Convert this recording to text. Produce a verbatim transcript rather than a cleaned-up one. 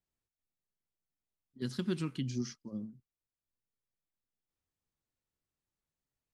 Il y a très peu de gens qui le jouent, je crois.